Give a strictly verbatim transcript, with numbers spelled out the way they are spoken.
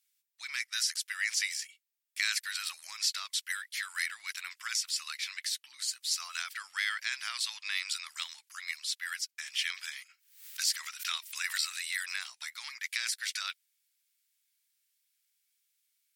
We make this experience easy. Caskers is a one-stop spirit curator with an impressive selection of exclusive, sought-after, rare, and household names in the realm of premium spirits and champagne. Discover the top flavors of the year now by going to caskers dot com.